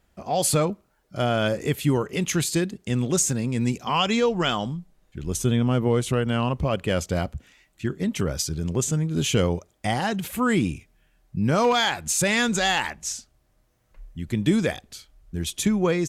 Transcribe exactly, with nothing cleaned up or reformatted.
Also, uh, if you are interested in listening in the audio realm, if you're listening to my voice right now on a podcast app, if you're interested in listening to the show ad-free, no ads, sans ads, you can do that. There's two ways